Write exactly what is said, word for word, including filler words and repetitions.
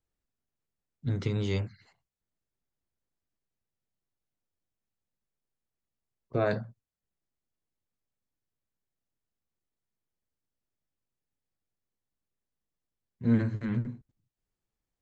Entendi. Claro. Uhum.